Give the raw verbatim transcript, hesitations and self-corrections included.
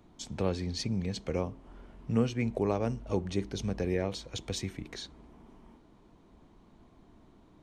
de les insígnies, però, no es vinculaven a objectes materials específics.